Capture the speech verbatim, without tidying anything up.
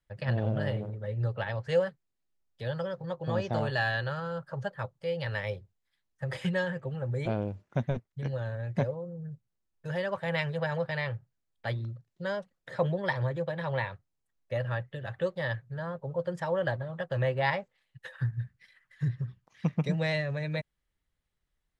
Và cái hành động đó thì Ồ, bị ngược lại một xíu á, kiểu nó nó cũng nó cũng nói ồ với tôi sao? là nó không thích học cái ngành này, xong cái nó cũng làm biếng. Ờ. Nhưng mà kiểu tôi thấy nó có khả năng chứ không phải không có khả năng, tại vì nó không muốn làm thôi chứ không phải nó không làm. Kể hồi trước đợt trước nha, nó cũng có tính xấu đó là nó rất là mê gái, kiểu mê mê mê